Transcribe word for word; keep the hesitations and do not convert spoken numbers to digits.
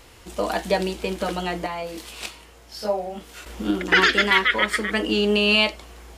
ito at gamitin to mga day. So, hmm, nahati na ako. Sobrang init.